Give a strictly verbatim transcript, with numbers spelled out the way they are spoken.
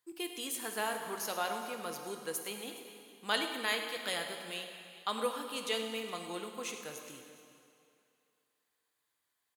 ان کے تیس ہزار گھڑ سواروں کے مضبوط دستے نے ملک نائک کی قیادت میں امروہہ کی جنگ میں منگولوں کو شکست دی۔